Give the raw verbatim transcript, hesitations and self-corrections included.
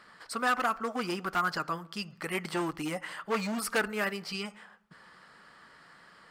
सो so, मैं यहाँ पर आप लोगों को यही बताना चाहता हूँ कि ग्रिड जो होती है वो यूज़ करनी आनी चाहिए।